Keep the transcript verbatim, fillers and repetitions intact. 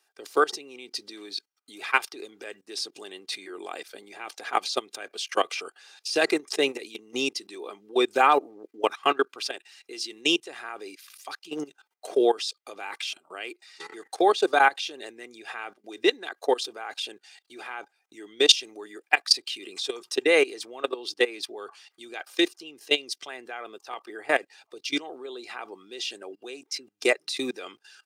the first thing you need to do is you have to embed discipline into your life, and you have to have some type of structure. Second thing that you need to do, and without one hundred percent, is you need to have a fucking course of action, right? Your course of action, and then you have within that course of action, you have your mission where you're executing. So if today is one of those days where you got fifteen things planned out on the top of your head, but you don't really have a mission, a way to get to them,